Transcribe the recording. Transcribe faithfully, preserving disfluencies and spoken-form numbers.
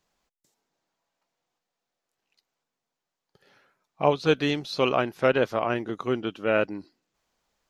Außerdem soll ein Förderverein gegründet werden.